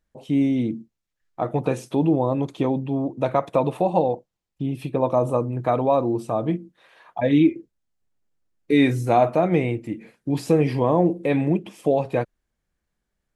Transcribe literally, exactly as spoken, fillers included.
que acontece todo ano, que é o do, da capital do forró, que fica localizado em Caruaru, sabe? Aí, exatamente, o São João é muito forte.